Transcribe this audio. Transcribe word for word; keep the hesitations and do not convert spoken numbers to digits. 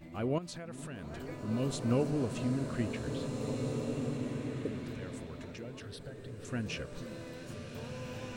I once had a friend, the most noble of human creatures. Therefore, to judge respecting friendship